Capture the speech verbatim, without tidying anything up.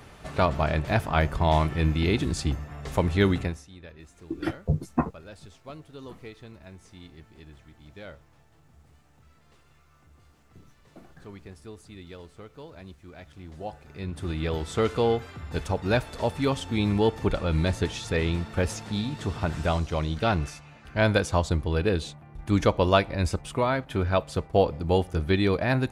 out by an F icon in the agency. From here we can see that it's still there, but let's just run to the location and see if it is really there. So we can still see the yellow circle, and if you actually walk into the yellow circle, the top left of your screen will put up a message saying press E to hunt down Johnny Guns. And that's how simple it is. Do drop a like and subscribe to help support both the video and the